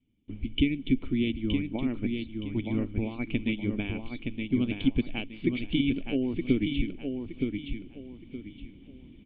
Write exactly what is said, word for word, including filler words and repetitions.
Begin to create your Begin environment create your when you are blocking in your maps. You want to keep it at sixteen or thirty-two.